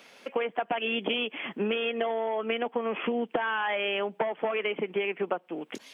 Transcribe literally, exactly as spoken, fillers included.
Questa Parigi meno, meno conosciuta e un po' fuori dai sentieri più battuti.